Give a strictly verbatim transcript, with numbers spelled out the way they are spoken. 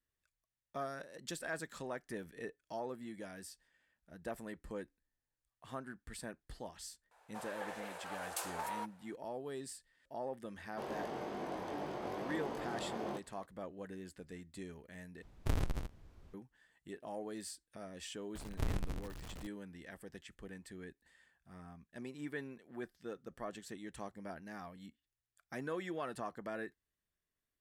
uh, just as a collective, it, all of you guys uh, definitely put one hundred percent plus into everything that you guys do. And you always, all of them have that real passion when they talk about what it is that they do. And it, it always uh, shows in, in the work that you do and the effort that you put into it. Um, I mean, even with the, the projects that you're talking about now, you, I know you want to talk about it.